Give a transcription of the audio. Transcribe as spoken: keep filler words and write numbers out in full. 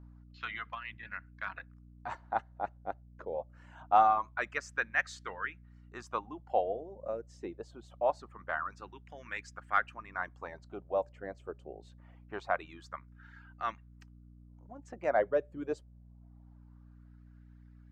So you're buying dinner. Got it. Cool. Um, I guess the next story is the loophole. Uh, let's see. This was also from Barron's. A loophole makes the five twenty-nine plans good wealth transfer tools. Here's how to use them. Um, once again, I read through this